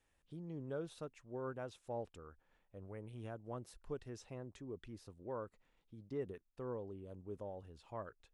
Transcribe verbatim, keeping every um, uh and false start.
He knew no such word as falter, and when he had once put his hand to a piece of work, he did it thoroughly and with all his heart.